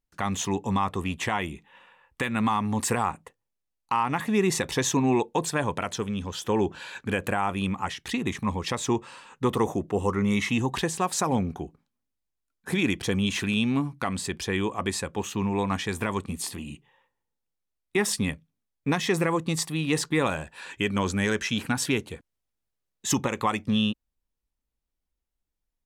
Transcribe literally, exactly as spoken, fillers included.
kanclu o mátový čaj. Ten mám moc rád. A na chvíli se přesunul od svého pracovního stolu, kde trávím až příliš mnoho času, do trochu pohodlnějšího křesla v salonku. Chvíli přemýšlím, kam si přeju, aby se posunulo naše zdravotnictví. Jasně, naše zdravotnictví je skvělé, jedno z nejlepších na světě. Super kvalitní,